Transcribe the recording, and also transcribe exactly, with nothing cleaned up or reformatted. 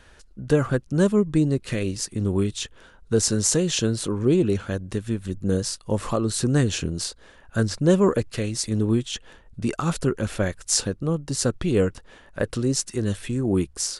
There had never been a case in which the sensations really had the vividness of hallucinations, and never a case in which the after effects had not disappeared at least in a few weeks.